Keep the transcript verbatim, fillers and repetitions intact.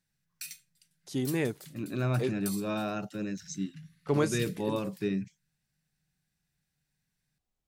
Kinect. En, en la máquina es... yo jugaba harto en eso, sí. ¿Cómo es? De deporte.